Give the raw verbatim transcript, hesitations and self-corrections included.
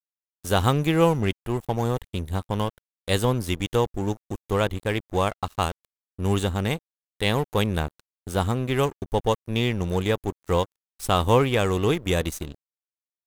জাহাংগীৰৰ মৃত্যুৰ সময়ত সিংহাসনত এজন জীৱিত পুৰুষ উত্তৰাধিকাৰী পোৱাৰ আশাত নুৰজাহানে তেওঁৰ কন্যাক জাহাংগীৰৰ উপপত্নীৰ নোমলীয়া পুত্ৰ শ্বাহৰয়াৰলৈ বিয়া দিছিল।